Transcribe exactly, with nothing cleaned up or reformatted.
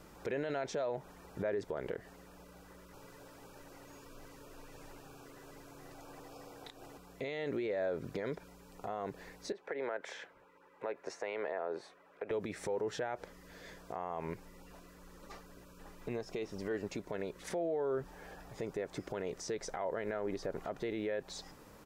But in a nutshell, that is Blender. And we have GIMP. Um, this is pretty much like the same as Adobe Photoshop. Um, in this case, it's version two point eight four. I think they have two point eight six out right now. We just haven't updated yet.